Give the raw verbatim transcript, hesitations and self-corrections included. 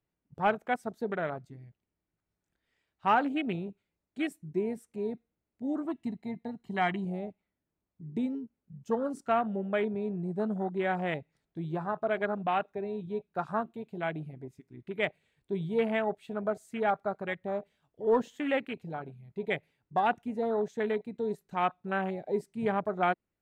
भारत का सबसे बड़ा राज्य है। हाल ही में किस देश के पूर्व क्रिकेटर खिलाड़ी हैं डिन जोन्स का मुंबई में निधन हो गया है? तो यहां पर अगर हम बात करें ये कहां के खिलाड़ी हैं बेसिकली, ठीक है, तो ये है ऑप्शन नंबर सी आपका करेक्ट है, ऑस्ट्रेलिया के खिलाड़ी हैं, ठीक है। बात की जाए ऑस्ट्रेलिया की तो स्थापना है इसकी यहाँ पर